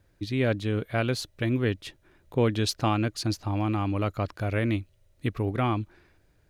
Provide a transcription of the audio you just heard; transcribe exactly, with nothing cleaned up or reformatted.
ਜੀ ਅੱਜ Alice spring ਵਿੱਚ ਕੁਝ ਸਥਾਨਕ ਸੰਸਥਾਵਾਂ ਨਾਲ ਮੁਲਾਕਾਤ ਕਰ ਰਹੇ ਨੇ। ਇਹ ਪ੍ਰੋਗਰਾਮ